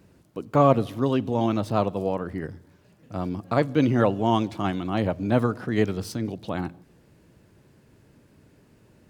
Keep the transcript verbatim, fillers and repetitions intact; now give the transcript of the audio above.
But God is really blowing us out of the water here. Um, I've been here a long time, and I have never created a single plant.